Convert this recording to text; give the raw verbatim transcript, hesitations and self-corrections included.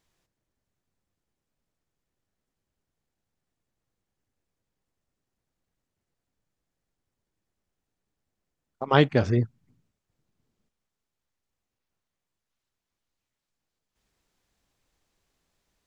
Jamaica, sí.